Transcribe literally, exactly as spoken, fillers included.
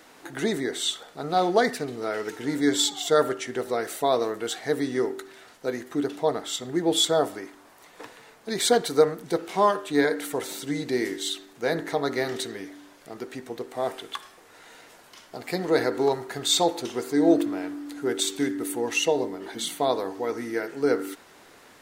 grievous. And now lighten thou the grievous servitude of thy father and his heavy yoke that he put upon us, and we will serve thee. And he said to them, Depart yet for three days, then come again to me. And the people departed. And King Rehoboam consulted with the old men who had stood before Solomon his father while he yet lived.